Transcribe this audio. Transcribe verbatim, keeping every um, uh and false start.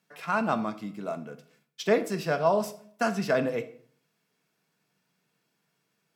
Arcana-Magie gelandet. Stellt sich heraus, dass ich eine